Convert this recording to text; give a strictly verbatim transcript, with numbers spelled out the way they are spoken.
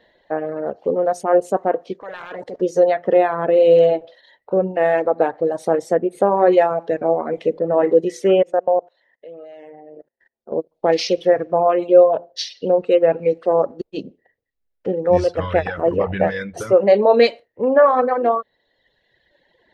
eh, con una salsa particolare che bisogna creare con, eh, vabbè, con la salsa di soia, però anche con olio di sesamo, eh, o qualche germoglio, non chiedermi co- di- il Di nome perché soia, io probabilmente. adesso nel momento... No, no, no,